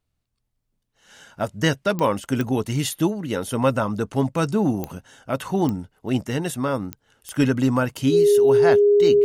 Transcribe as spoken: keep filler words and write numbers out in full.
Att detta barn skulle gå till historien som Madame de Pompadour, att hon och inte hennes man skulle bli markis och hertig